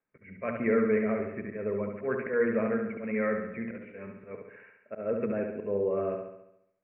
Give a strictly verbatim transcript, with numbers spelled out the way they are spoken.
Bucky Irving, obviously the other one, four carries, one hundred twenty yards, and two touchdowns. So uh, that's a nice little uh,